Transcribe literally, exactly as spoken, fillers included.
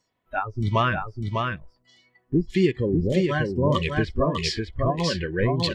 Thousands miles. Thousands miles. This vehicle this won't vehicle last long at this price. Call and arrange